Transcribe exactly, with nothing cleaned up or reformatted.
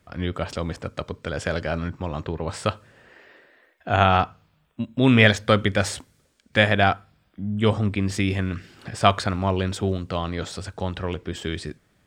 Newcastle-omistajat taputtelee selkään, no nyt me ollaan turvassa. Ää, mun mielestä toi pitäisi tehdä johonkin siihen Saksan mallin suuntaan, jossa se kontrolli pysyisi